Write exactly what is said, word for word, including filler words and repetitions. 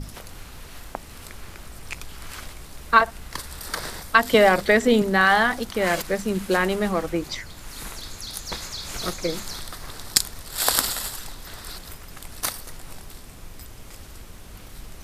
A, a quedarte sin nada y quedarte sin plan y mejor dicho. Ok.